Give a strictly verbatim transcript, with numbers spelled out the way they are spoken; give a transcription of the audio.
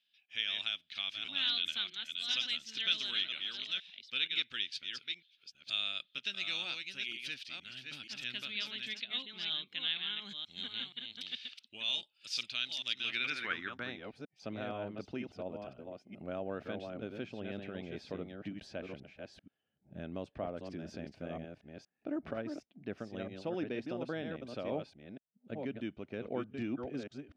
Hey, I'll have coffee with well, nuts in it. And then sometimes depends on where you go. Beer was never, but it can get pretty expensive. Uh, but then they go up. It's like eight fifty, nine bucks, ten bucks. Because we only drink oat milk, and I want. Well, sometimes like look at it this way: your bank somehow depletes all the time. Well, we're officially entering a sort of dupe session, and most products do the same thing, but are priced differently, solely based on the brand name. So, a good duplicate or dupe is